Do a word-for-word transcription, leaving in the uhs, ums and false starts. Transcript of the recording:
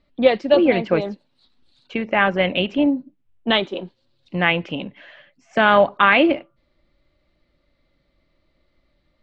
Yeah, twenty nineteen. twenty eighteen? nineteen. nineteen. So I